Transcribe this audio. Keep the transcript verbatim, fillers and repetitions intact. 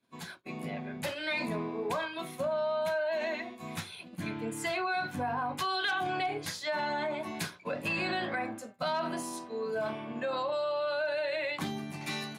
We've never been ranked number one before. You can say we're a proud Bulldog nation. We're even ranked above the school up north.